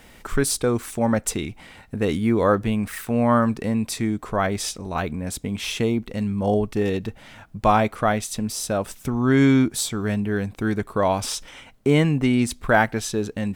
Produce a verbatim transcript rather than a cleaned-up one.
Christoformity, that you are being formed into Christ likeness, being shaped and molded by Christ himself through surrender and through the cross. In these practices and